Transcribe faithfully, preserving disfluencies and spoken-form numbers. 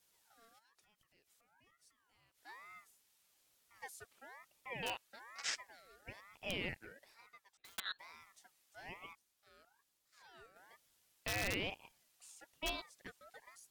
Surprised